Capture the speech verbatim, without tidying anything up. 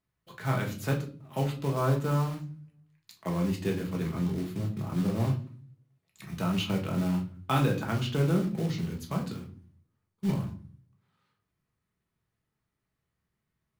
Kfz-Aufbereiter, aber nicht der, der vor dem angerufen hat, ein anderer. Und dann schreibt einer an der Tankstelle, oh, schon der zweite. Guck mal.